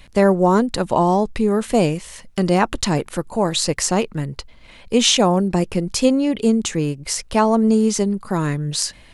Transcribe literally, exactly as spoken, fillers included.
Their want of all pure faith and appetite for coarse excitement is shown by continued intrigues, calumnies, and crimes.